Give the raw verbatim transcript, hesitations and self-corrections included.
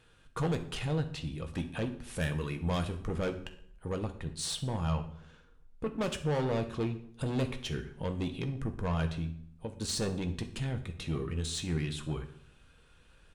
Comicality of the ape family might have provoked a reluctant smile, but much more likely a lecture on the impropriety of descending to caricature in a serious work.